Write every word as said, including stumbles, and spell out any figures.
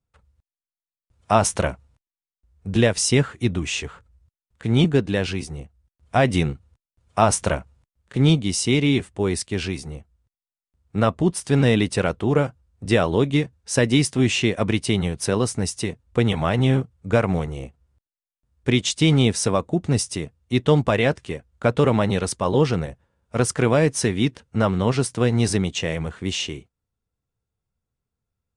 Астра. Для всех идущих. Книга для жизни. один. Астра. Книги серии «В поиске жизни». Напутственная литература, диалоги, содействующие обретению целостности, пониманию, гармонии. При чтении в совокупности и том порядке, которым они расположены, раскрывается вид на множество незамечаемых вещей.